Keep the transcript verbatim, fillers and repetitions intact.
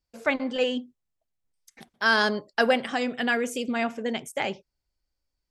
friendly. Um, I went home and I received my offer the next day.